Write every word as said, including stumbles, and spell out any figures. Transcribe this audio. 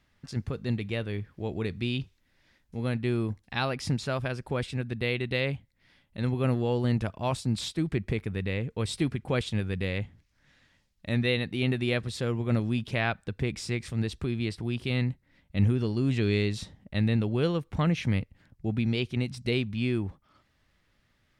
and put them together, what would it be? We're going to do Alex himself has a question of the day today, and then we're going to roll into Austin's stupid pick of the day, or stupid question of the day. And then at the end of the episode, we're going to recap the pick six from this previous weekend and who the loser is. And then the Wheel of Punishment will be making its debut